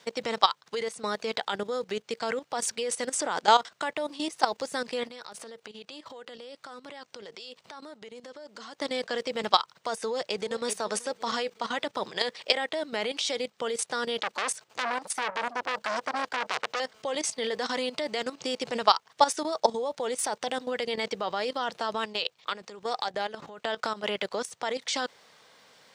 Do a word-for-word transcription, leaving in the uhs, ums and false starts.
තිබෙනවා. විදේශ මාධ්‍යයට අනුව විත්තිකරු පසුගිය සෙනසුරාදා කටොන්හි සව්පු සංකීර්ණය අසල පිහිටි හෝටලයේ කාමරයක් තුළදී තම බිරිඳව ඝාතනය කර තිබෙනවා. පසුව එදිනම සවස පහයි පහට පමණ එරට මැරින් ෂෙරිඩ් පොලිස් ස්ථානයට ගොස් තමන් සිය බිරිඳව ඝාතනය කර බවට පොලිස් නිලධාරීන්ට දැනුම් දී තිබෙනවා. පසුව ඔහුව පොලිස් අත්අඩංගුවට ගෙන ඇති බවයි වාර්තා වන්නේ. අනතුරුව අදාළ හෝටල් කාමරයට ගොස් පරීක්ෂා